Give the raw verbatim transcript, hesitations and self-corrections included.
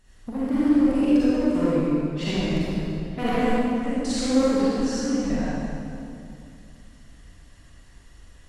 and then swirled beside her.